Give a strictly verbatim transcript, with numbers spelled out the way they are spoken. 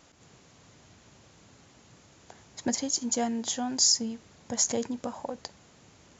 смотреть индиана джонс и последний поход